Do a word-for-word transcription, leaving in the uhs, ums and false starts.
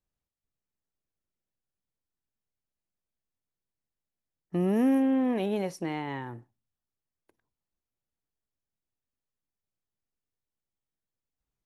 うーん、いいですね。